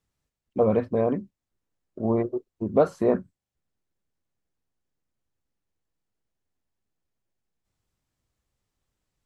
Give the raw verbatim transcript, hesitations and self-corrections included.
لو عرفنا يعني. وبس يعني.